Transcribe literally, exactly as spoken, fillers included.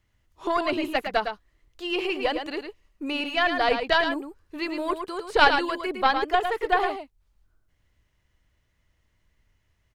ਹੋ ਨਹੀਂ ਸਕਦਾ! ਕੀ ਇਹ ਯੰਤਰ ਮੇਰੀਆਂ ਲਾਈਟਾਂ ਨੂੰ ਰਿਮੋਟ ਤੋਂ ਚਾਲੂ ਅਤੇ ਬੰਦ ਕਰ ਸਕਦਾ ਹੈ?